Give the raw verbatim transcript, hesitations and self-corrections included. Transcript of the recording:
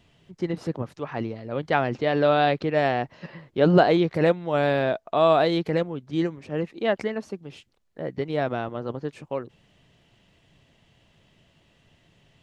انت نفسك مفتوحة ليها لو انت عملتيها اللي هو كده، يلا اي كلام و اه اي كلام واديله مش عارف ايه، هتلاقي نفسك مش، لا، الدنيا ما ما ظبطتش خالص.